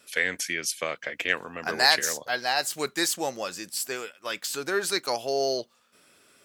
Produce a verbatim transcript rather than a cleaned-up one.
fancy as fuck. I can't remember and which that's, airline. And that's what this one was. It's the, like, so there's like a whole